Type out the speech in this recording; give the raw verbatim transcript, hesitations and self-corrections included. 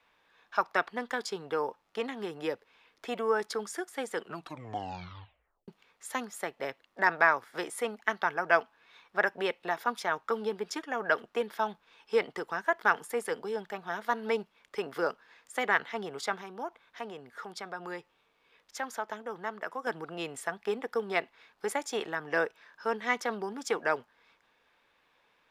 học tập nâng cao trình độ, kỹ năng nghề nghiệp, thi đua chung sức xây dựng nông thôn mới xanh sạch đẹp, đảm bảo vệ sinh an toàn lao động, và đặc biệt là phong trào công nhân viên chức lao động tiên phong hiện thực hóa khát vọng xây dựng quê hương Thanh Hóa văn minh, thịnh vượng giai đoạn hai nghìn không trăm hai mươi mốt đến hai nghìn không trăm ba mươi. Trong sáu tháng đầu năm đã có gần một nghìn sáng kiến được công nhận với giá trị làm lợi hơn hai trăm bốn mươi triệu đồng.